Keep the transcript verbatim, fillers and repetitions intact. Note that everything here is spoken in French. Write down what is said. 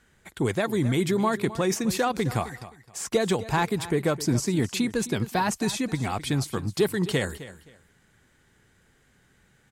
with every major marketplace and shopping cart. Schedule package pickups and see your cheapest and fastest shipping options from different carriers.